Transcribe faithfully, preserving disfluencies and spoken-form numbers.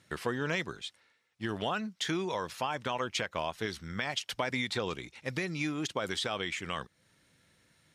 for your neighbors. Your one, two, or five dollar checkoff is matched by the utility and then used by the Salvation Army.